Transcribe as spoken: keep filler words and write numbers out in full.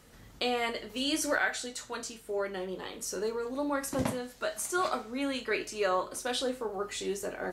And these were actually twenty-four ninety-nine, so they were a little more expensive, but still a really great deal, especially for work shoes that are